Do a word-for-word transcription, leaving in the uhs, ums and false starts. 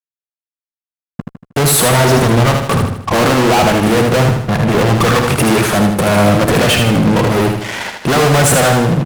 بص وانا عايز اطمنك، حوار العمليات ده يعني بيبقى متجرب كتير، فانت ما تقلقش من النقطة دي. لو مثلا